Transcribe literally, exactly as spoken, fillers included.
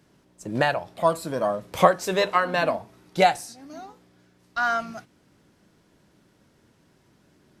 Is it metal? Parts of it are. Parts of it are metal. Guess. Um.